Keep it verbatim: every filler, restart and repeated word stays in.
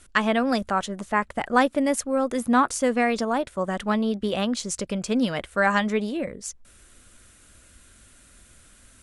I had only thought of the fact that life in this world is not so very delightful that one need be anxious to continue it for a hundred years.